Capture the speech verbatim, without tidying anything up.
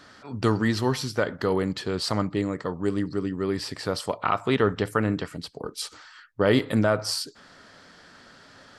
The resources that go into someone being like a really, really, really successful athlete are different in different sports, right? And that's